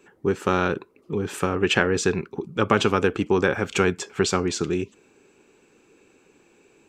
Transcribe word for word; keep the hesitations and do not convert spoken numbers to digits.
with uh, with uh, Rich Harris and a bunch of other people that have joined for Sal recently.